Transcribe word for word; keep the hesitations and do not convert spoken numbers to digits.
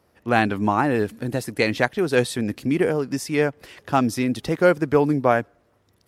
Land of Mine, a fantastic Danish actor, was also in The Commuter earlier this year, comes in to take over the building by